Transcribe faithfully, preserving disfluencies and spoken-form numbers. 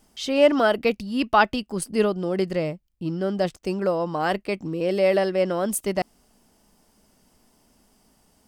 Share market ಈ ಪಾಟಿ ಕುಸ್ದಿರೋದ್ ನೋಡಿದ್ರೆ ಇನ್ನೊಂದಷ್ಟ್ ತಿಂಗ್ಳು ಮಾರ್ಕೆಟ್ ಮೇಲೇಳಲ್ವೇನೋ ಅನ್ಸ್ತಿದೆ.